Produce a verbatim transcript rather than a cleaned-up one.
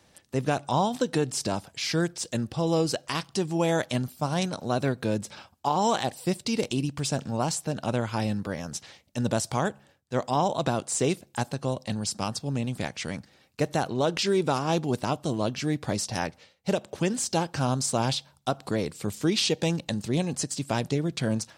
They've got all the good stuff, shirts and polos, activewear, and fine leather goods, all at fifty to eighty percent less than other high-end brands. And the best part? They're all about safe, ethical, and responsible manufacturing. Get that luxury vibe without the luxury price tag. Hit up quince.com slash upgrade for free shipping and three sixty-five day returns